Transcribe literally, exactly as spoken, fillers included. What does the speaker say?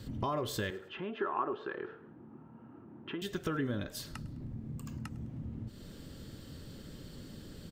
Autosave. Change your autosave. Change it to thirty minutes.